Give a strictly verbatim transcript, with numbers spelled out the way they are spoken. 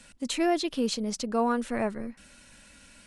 The true education is to go on forever.